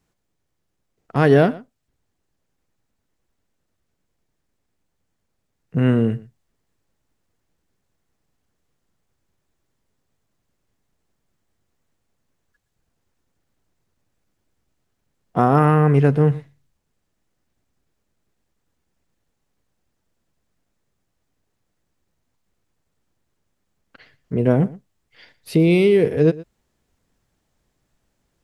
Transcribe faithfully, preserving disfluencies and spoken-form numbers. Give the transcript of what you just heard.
Ah, ya. Mm, Ah, mira tú. Mira. Sí, he de-